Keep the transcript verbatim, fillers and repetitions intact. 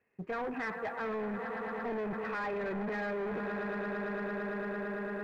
You don't have to own an entire node.